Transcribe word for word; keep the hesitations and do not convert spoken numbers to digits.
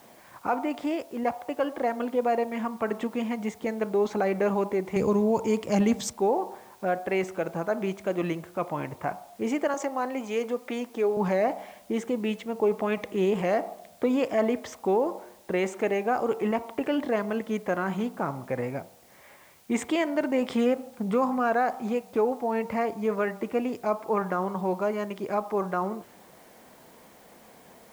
अब देखिए इलिप्टिकल ट्रेमल के बारे में हम पढ़ चुके हैं, जिसके अंदर दो स्लाइडर होते थे और वो एक एलिप्स को ट्रेस करता था, बीच का जो लिंक का पॉइंट था। इसी तरह से मान लीजिए जो पी क्यू है इसके बीच में कोई पॉइंट ए है, तो ये एलिप्स को ट्रेस करेगा और इलिप्टिकल ट्रेमल की तरह ही काम करेगा। इसके अंदर देखिए जो हमारा ये क्यू पॉइंट है ये वर्टिकली अप और डाउन होगा, यानी कि अप और डाउन